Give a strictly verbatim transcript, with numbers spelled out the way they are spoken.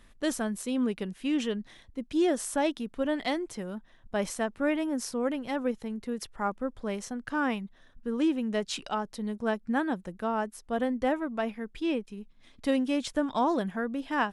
This unseemly confusion the pious Psyche put an end to by separating and sorting everything to its proper place and kind, believing that she ought to neglect none of the gods, but endeavor by her piety to engage them all in her behalf.